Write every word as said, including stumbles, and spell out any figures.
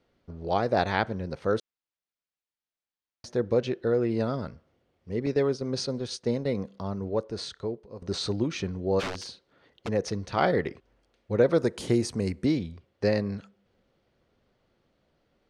why that happened in the first place. Their budget early on. Maybe there was a misunderstanding on what the scope of the solution was in its entirety. Whatever the case may be, then